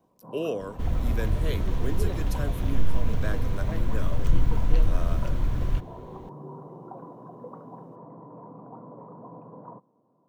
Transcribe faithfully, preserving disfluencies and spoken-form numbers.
Or even, hey, when's a good time for you to call me back and let me know? Uh,